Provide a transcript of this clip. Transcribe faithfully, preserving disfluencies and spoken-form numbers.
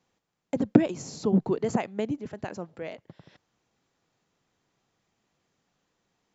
and the bread is so good there's like many different types of bread